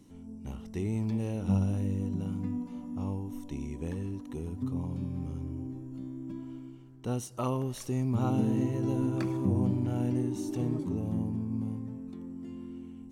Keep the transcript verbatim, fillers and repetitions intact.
Nachdem der Heiland auf die Welt gekommen, dass aus dem Heile Unheil ist entglommen,